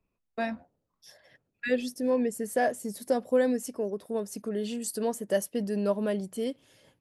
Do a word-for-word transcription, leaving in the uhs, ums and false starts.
Ouais. Ouais, justement, mais c'est ça, c'est tout un problème aussi qu'on retrouve en psychologie, justement, cet aspect de normalité.